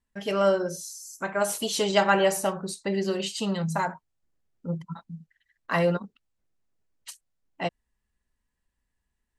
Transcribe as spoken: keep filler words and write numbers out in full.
naquelas, naquelas fichas de avaliação que os supervisores tinham, sabe? Então, aí eu não.